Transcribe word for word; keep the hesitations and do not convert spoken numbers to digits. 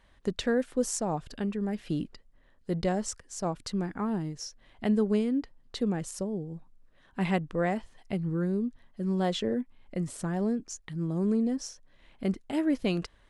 The turf was soft under my feet, the dusk soft to my eyes, and the wind to my soul. I had breath and room and leisure and silence and loneliness and everything